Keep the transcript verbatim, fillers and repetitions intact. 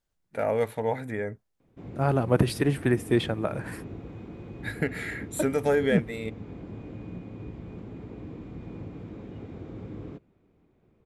تعرفها لوحدي يعني. اه لا، ما تشتريش بلاي ستيشن لا. بس انت طيب يعني